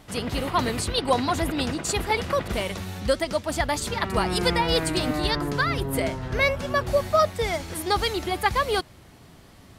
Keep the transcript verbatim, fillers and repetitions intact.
Dzięki ruchomym śmigłom może zmienić się w helikopter. Do tego posiada światła i wydaje dźwięki jak w bajce. Mandy ma kłopoty. Z nowymi plecakami od...